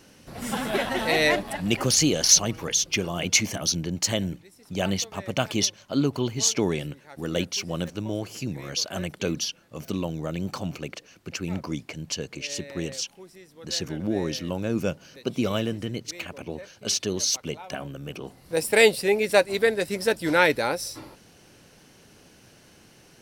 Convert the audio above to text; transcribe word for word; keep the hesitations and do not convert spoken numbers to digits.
uh, Nicosia, Cyprus, July two thousand ten. Yanis Papadakis, a local historian, relates one of the more humorous anecdotes of the long-running conflict between Greek and Turkish Cypriots. The civil war is long over, but the island and its capital are still split down the middle. The strange thing is that even the things that unite us